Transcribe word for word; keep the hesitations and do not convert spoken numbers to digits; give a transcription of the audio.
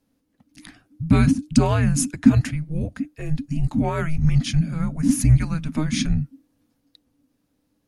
Both Dyer's A Country Walk and The Inquiry mention her with singular devotion.